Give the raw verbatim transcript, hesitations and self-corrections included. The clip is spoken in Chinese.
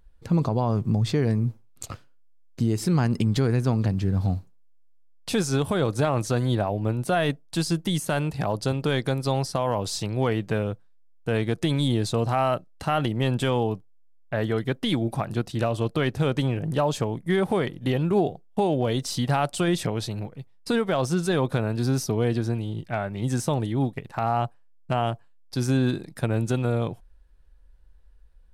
他们搞不好某些人也是蛮 enjoy 在这种感觉的齁。确实会有这样的争议啦。我们在就是第三条针对跟踪骚扰行为的的一个定义的时候，它它里面就诶有一个第五款就提到说，对特定人要求约会、联络或为其他追求行为，这就表示这有可能就是所谓就是你呃你一直送礼物给他，那就是可能真的